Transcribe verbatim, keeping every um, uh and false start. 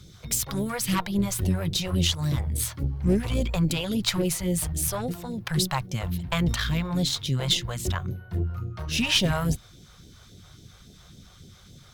explores happiness through a Jewish lens, rooted in daily choices, soulful perspective, and timeless Jewish wisdom. She shows